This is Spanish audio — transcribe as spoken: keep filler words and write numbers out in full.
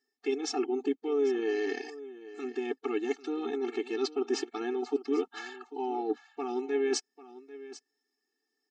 ¿Tienes algún tipo de, de proyecto en el que quieras participar en un futuro? ¿O para dónde ves, para dónde ves